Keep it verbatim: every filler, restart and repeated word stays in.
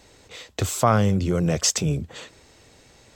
to find your next team.